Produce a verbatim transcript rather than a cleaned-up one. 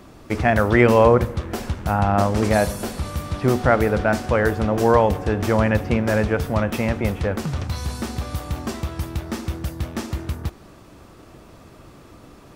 We kind of reload. Uh, we got two of probably the best players in the world to join a team that had just won a championship.